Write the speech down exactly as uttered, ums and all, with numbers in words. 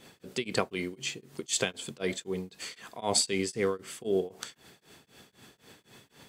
D W, which which stands for data wind, R C zero four.